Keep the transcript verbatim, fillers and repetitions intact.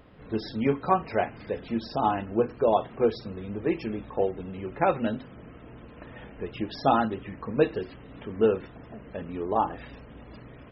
this new contract that you sign with God personally, individually, called the New Covenant, that you've signed, that you're committed to live a new life.